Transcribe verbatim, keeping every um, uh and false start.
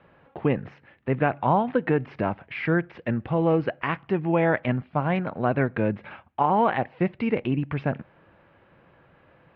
Quince. They've got all the good stuff, shirts and polos, activewear, and fine leather goods, all at fifty to eighty percent